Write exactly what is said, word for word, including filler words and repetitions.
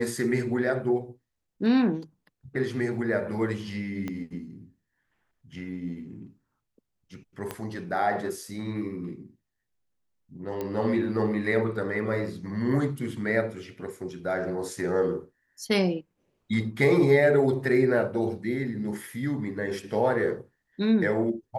é ser mergulhador. Hum. Aqueles mergulhadores de, de, de profundidade, assim, não, não, me, não me lembro também, mas muitos metros de profundidade no oceano. Sei. E quem era o treinador dele no filme, na história, Hum. é o